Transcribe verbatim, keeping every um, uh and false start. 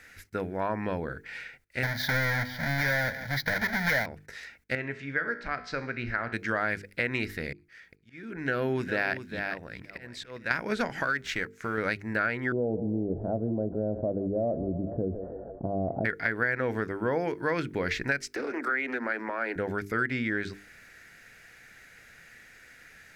the lawnmower. And so he, uh, he started to yell. And if you've ever taught somebody how to drive anything, you know that know that yelling. yelling. And so that was a hardship for like nine-year-old me, having my grandfather yell at me because uh, I, I ran over the ro- rose bush. And that's still ingrained in my mind over thirty years.